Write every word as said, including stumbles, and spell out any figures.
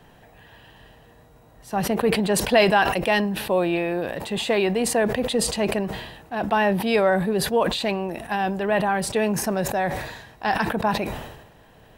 So I think we can just play that again for you to show you. These are pictures taken uh, by a viewer who was watching um, the Red Arrows doing some of their uh, acrobatic